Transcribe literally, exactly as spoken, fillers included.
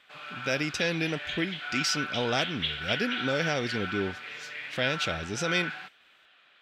that he turned in a pretty decent Aladdin movie. I didn't know how he was going to do with franchises. I mean,